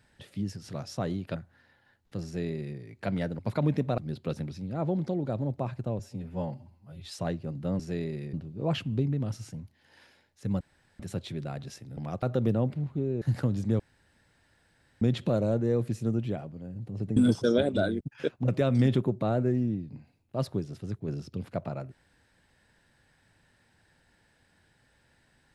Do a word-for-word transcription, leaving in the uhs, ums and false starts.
física, sei lá, sair, cara, fazer caminhada, não pode ficar muito tempo parado mesmo, por exemplo, assim, ah, vamos em tal lugar, vamos no parque e tal, assim, vamos, aí sai andando, fazer... eu acho bem, bem massa, assim, você manter essa atividade, assim, né? Não matar também não, porque, como diz minha mente parada é a oficina do diabo, né, então você tem que Isso é verdade. manter a mente ocupada e faz coisas, fazer coisas, pra não ficar parado.